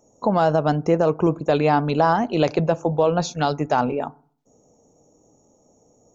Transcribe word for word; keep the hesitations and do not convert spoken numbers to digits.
com a davanter del club italià Milà i l'equip de futbol nacional d'Itàlia.